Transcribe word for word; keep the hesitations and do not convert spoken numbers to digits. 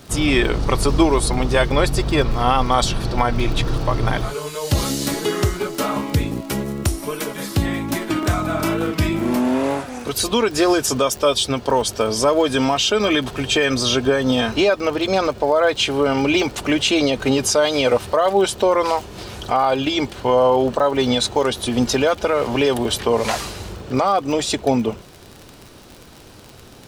Процедуру самодиагностики на наших автомобильчиках. Погнали. Процедура делается достаточно просто. Заводим машину, либо включаем зажигание и одновременно поворачиваем лимб включения кондиционера в правую сторону, а лимб управления скоростью вентилятора в левую сторону на одну секунду.